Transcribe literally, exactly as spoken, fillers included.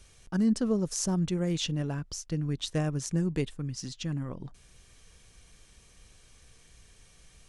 An interval of some duration elapsed in which there was no bid for Missus General.